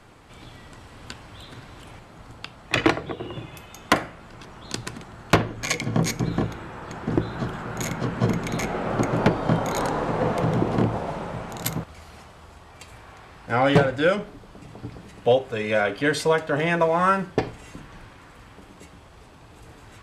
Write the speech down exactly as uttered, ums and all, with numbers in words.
Now all you got to do, bolt the uh, gear selector handle on,